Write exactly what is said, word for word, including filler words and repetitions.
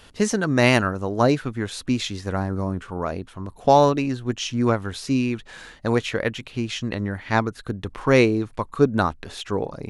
'Tis in a manner the life of your species that I am going to write, from the qualities which you have received, and which your education and your habits could deprave, but could not destroy.